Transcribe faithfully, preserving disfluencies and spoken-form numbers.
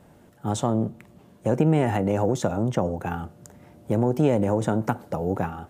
阿信，有啲咩係你好想做㗎？有冇啲嘢你好想得到㗎？